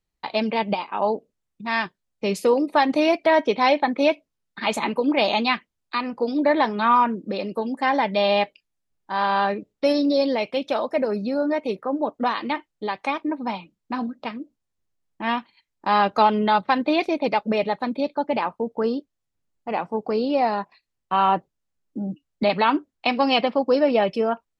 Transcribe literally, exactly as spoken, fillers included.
Em ra đảo ha, thì xuống Phan Thiết á, chị thấy Phan Thiết hải sản cũng rẻ nha, ăn cũng rất là ngon, biển cũng khá là đẹp. Ờ, Tuy nhiên là cái chỗ cái đồi Dương á, thì có một đoạn á là cát nó vàng, nó không có trắng. Ha. À, còn à, Phan Thiết thì, thì đặc biệt là Phan Thiết có cái đảo Phú Quý. Cái đảo Phú Quý à, à, đẹp lắm. Em có nghe tới Phú Quý bao giờ chưa?